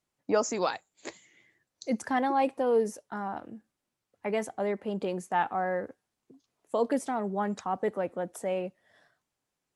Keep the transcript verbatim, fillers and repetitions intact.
You'll see why. It's kind of like those, um, I guess, other paintings that are focused on one topic. Like, let's say